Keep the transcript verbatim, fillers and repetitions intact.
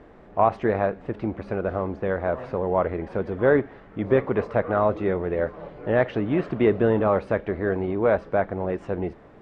Austria has fifteen percent of the homes there have solar water heating, so it's a very ubiquitous technology over there. And it actually used to be a billion dollar sector here in the U S back in the late seventies.